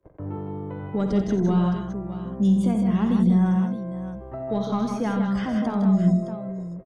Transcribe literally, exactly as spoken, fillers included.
我的主啊，你在哪里呢？我好想看到你。